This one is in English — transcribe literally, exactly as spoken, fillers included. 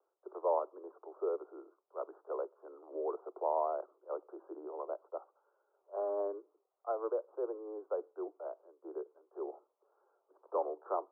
to provide municipal services, rubbish collection, water supply, electricity, all of that stuff. And over about seven years, they built that and did it until Mister Donald Trump